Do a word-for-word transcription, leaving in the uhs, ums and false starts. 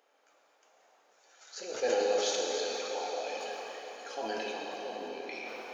Some of the better love stories of Twilight commented on the whole movie.